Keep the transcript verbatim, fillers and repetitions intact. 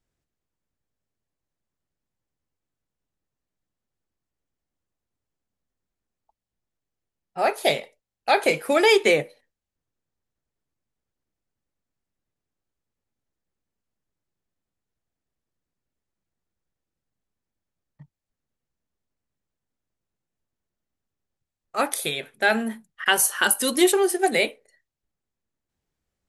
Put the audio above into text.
Okay, okay, coole Idee. Okay, dann hast, hast du dir schon was überlegt?